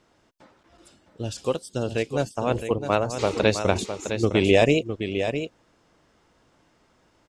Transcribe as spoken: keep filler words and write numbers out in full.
Les corts del regne estaven formades per tres braços: nobiliari, nobiliari